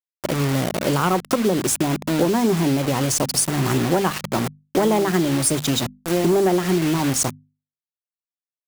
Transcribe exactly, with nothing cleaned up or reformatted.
العرب قبل الإسلام، وما نهى النبي عليه الصلاة والسلام عنه ولا حرمه ولا لعن المزججة، إنما لعن النامصة.